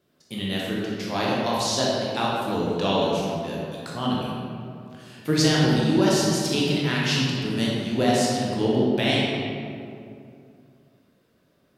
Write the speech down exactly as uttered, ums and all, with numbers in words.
in an effort to try to offset the outflow of dollars from the economy. For example, the U S has taken action to prevent U S and global bank